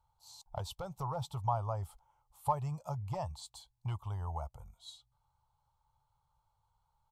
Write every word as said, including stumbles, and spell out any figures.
I spent the rest of my life fighting against nuclear weapons.